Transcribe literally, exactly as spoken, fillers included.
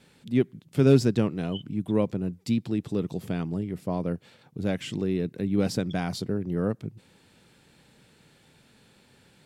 You, for those that don't know, you grew up in a deeply political family. Your father was actually a, a U S ambassador in Europe.